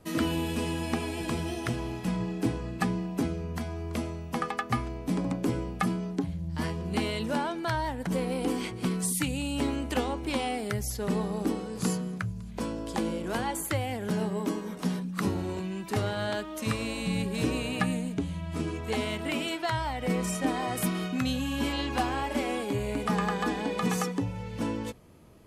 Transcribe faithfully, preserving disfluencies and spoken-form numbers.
Anhelo amarte sin tropiezos. Quiero hacerlo junto a ti y derribar esas mil barreras.